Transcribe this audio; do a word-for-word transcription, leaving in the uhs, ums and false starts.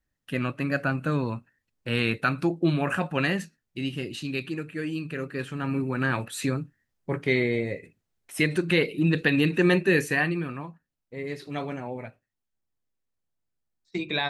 que no tenga tanto, eh, tanto humor japonés. Y dije, Shingeki no Kyojin creo que es una muy buena opción porque siento que independientemente de sea anime o no, es una buena obra. Sí, claro.